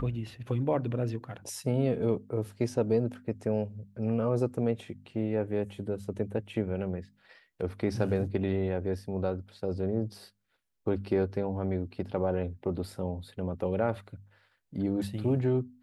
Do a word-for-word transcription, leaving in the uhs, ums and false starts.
depois disso. Ele foi embora do Brasil, cara. Sim, eu, eu fiquei sabendo porque tem um. Não exatamente que havia tido essa tentativa, né? Mas eu fiquei sabendo Uhum. que ele havia se mudado para os Estados Unidos porque eu tenho um amigo que trabalha em produção cinematográfica e o Sim. estúdio